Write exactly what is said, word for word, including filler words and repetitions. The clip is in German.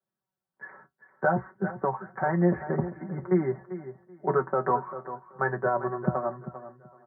Das ist doch keine schlechte Idee, oder etwa doch, meine Damen und Herren?